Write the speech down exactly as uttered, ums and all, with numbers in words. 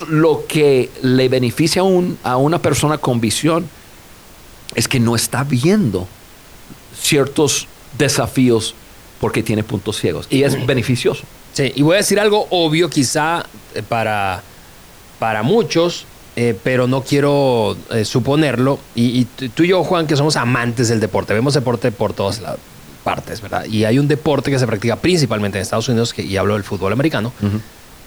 lo que le beneficia a, un, a una persona con visión es que no está viendo ciertos desafíos porque tiene puntos ciegos. Y es beneficioso. Sí, y voy a decir algo obvio quizá para, para muchos, eh, pero no quiero eh, suponerlo. Y, y tú y yo, Juan, que somos amantes del deporte, vemos deporte por todas las partes, ¿verdad? Y hay un deporte que se practica principalmente en Estados Unidos, que, y hablo del fútbol americano, uh-huh.